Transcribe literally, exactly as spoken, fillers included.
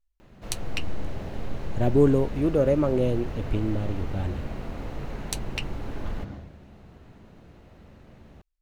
Rabolo yudore mang'eny e piny mar Uganda.